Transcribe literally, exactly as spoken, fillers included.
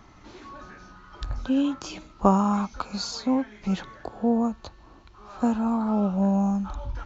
леди баг и супер кот фараон